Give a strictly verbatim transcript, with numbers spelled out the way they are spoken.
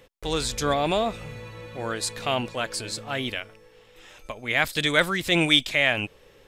as drama, or as complex as Ida. But we have to do everything we can